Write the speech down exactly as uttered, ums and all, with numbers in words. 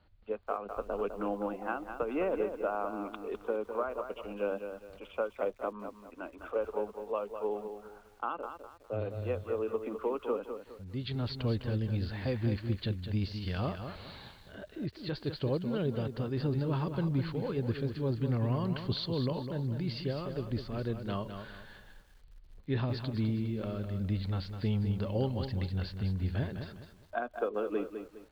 guest artists that they would normally have. So yeah, it's, um, it's a great opportunity to, to showcase some you know, incredible local artists. So yeah, really looking forward to it. Indigenous storytelling is heavily featured this year. Uh, it's just extraordinary that uh, this has never happened before. Yet the festival has been around for so long, and this year they've decided now it has to be uh, the Indigenous themed, almost Indigenous themed event. Absolutely.